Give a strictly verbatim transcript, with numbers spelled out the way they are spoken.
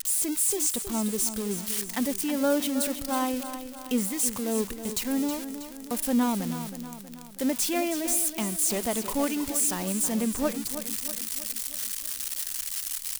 insist upon this belief, and the theologians reply, is this globe eternal or phenomenal? The materialists answer that according to science and important